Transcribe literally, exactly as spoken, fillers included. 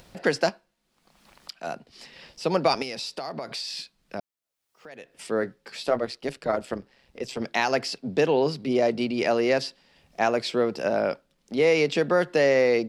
Krista, uh, someone bought me a Starbucks uh, credit for a Starbucks gift card from, it's from Alex Biddles, B I D D L E S. Alex wrote, uh, yay, it's your birthday.